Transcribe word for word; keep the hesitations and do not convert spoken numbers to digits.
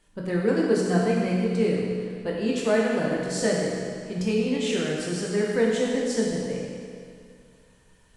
But there really was nothing they could do, but each write a letter to Cedric, containing assurances of their friendship and sympathy.